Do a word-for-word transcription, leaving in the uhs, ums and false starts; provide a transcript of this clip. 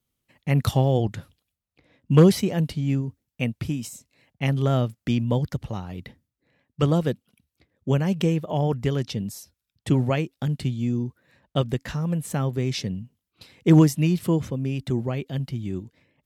and called, mercy unto you, and peace, and love be multiplied. Beloved, when I gave all diligence to write unto you of the common salvation, it was needful for me to write unto you